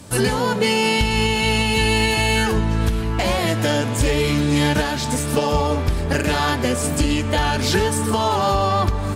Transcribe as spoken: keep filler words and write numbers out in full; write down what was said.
Любил этот день, Рождество, радость и торжество.